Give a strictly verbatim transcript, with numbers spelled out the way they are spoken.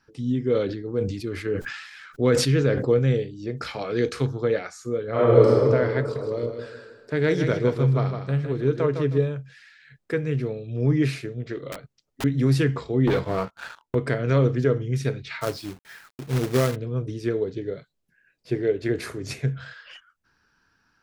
第一个这个问题就是，我其实在国内已经考了这个托福和雅思，然后我大概还考了大概一百多分吧。但是我觉得到这边跟那种母语使用者，尤尤其是口语的话，我感觉到了比较明显的差距。我不知道你能不能理解我这个这个这个处境。